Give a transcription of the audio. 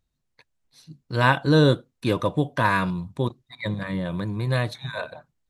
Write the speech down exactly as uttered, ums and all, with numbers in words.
ละเลิกเกี่ยวกับพวกกามพวกยังไงอ่ะมันไม่น่าเชื่อ